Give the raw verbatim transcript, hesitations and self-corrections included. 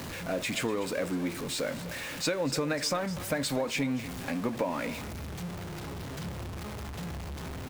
uh, tutorials every week or so. So until next time, thanks for watching and goodbye.